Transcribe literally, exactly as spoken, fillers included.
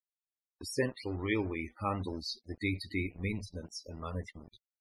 The Central Railway handles the day-to-day maintenance and management.